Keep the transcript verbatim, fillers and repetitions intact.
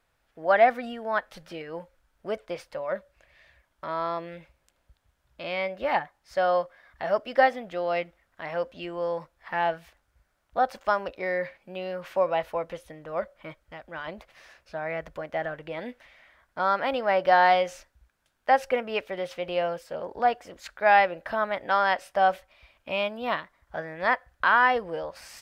whatever you want to do with this door. Um, and yeah, so I hope you guys enjoyed. I hope you will have lots of fun with your new four by four piston door. That rhymed. Sorry, I had to point that out again. Um, anyway, guys, that's going to be it for this video. So like, subscribe, and comment, and all that stuff. And yeah, other than that, I will